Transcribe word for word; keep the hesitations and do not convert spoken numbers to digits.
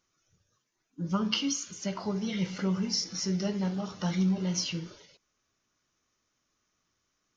Vaincus, Sacrovir et Florus se donnent la mort par immolation.